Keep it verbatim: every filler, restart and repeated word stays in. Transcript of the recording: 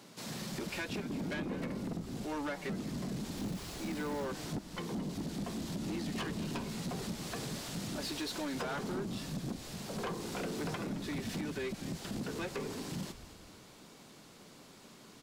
You'll catch it, bend it, or wreck it. Either or. These are tricky. I suggest going backwards with them until you feel they click.